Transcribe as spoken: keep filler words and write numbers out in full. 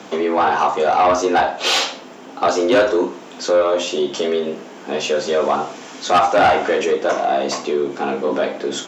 maybe one and a half year. I was in like I was in year two, so she came in and she was year one. So after I graduated, I still kind of go back to school.